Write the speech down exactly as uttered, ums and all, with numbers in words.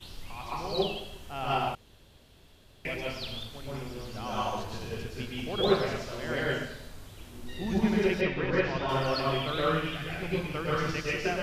possible. Uh, twenty million dollars to, to be quarterback in some areas. Who's going to take the risk on thirty, I think thirty-six at that